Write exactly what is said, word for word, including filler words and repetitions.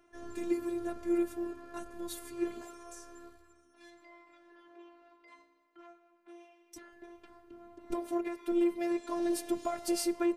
delivering a beautiful atmosphere light. Don't forget to leave me the comments to participate.